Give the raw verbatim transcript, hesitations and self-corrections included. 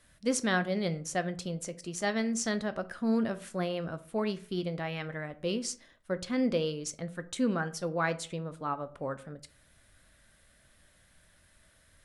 This mountain in seventeen sixty-seven sent up a cone of flame of forty feet in diameter at base for ten days, and for two months a wide stream of lava poured from its